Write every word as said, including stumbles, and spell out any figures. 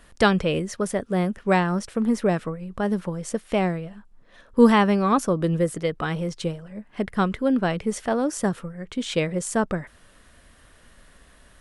Dantes was at length roused from his reverie by the voice of Feria, who, having also been visited by his jailer, had come to invite his fellow sufferer to share his supper.